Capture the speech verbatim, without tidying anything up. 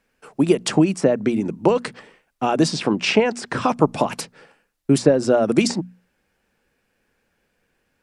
We get tweets at Beating the Book. Uh, this is from Chance Copperpot, who says, uh, the VSiN